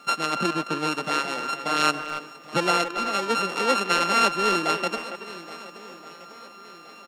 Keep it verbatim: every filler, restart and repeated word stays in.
Now people can read about it, it's fine. But like, you know, it wasn't, it wasn't that hard really, like, I just,